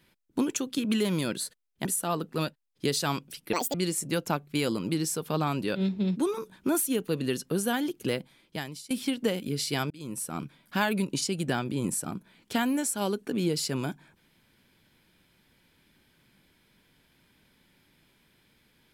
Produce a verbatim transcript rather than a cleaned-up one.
Bunu çok iyi bilemiyoruz. Yani bir sağlıklı yaşam fikri. İşte birisi diyor takviye alın, birisi falan diyor. Hı hı. Bunu nasıl yapabiliriz? Özellikle yani şehirde yaşayan bir insan, her gün işe giden bir insan kendine sağlıklı bir yaşamı